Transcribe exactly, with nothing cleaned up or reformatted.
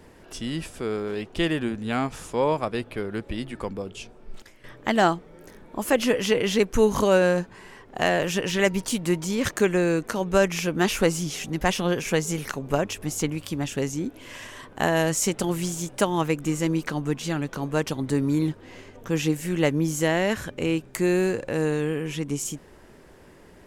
euh, et quel est le lien fort avec euh, le pays du Cambodge? Alors, en fait, je, je, j'ai pour... Euh, euh, j'ai l'habitude de dire que le Cambodge m'a choisi. Je n'ai pas choisi le Cambodge, mais c'est lui qui m'a choisi. Euh, c'est en visitant avec des amis cambodgiens le Cambodge en deux mille que j'ai vu la misère et que euh, j'ai décidé